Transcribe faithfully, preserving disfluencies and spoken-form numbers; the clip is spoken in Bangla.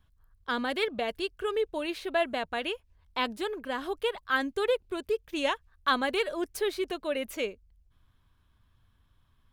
আমাদের ব্যতিক্রমী পরিষেবার ব্যাপারে একজন গ্রাহকের আন্তরিক প্রতিক্রিয়া আমাদের উচ্ছ্বসিত করেছে।